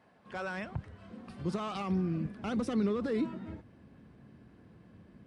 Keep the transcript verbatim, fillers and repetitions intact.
Cada año. Basta um, ay basta minuto tayo.